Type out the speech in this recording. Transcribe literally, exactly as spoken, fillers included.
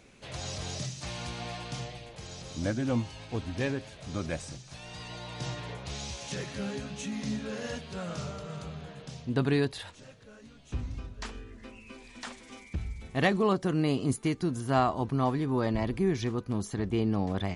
Nedeljom od devet do deset. Dobro jutro. Regulatorni institut za obnovljivu energiju i životnu sredinu R E